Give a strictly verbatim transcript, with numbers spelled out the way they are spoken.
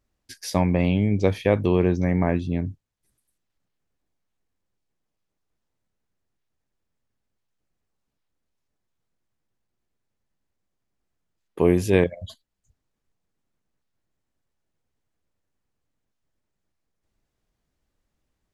que são bem desafiadoras, né? Imagino. Pois é,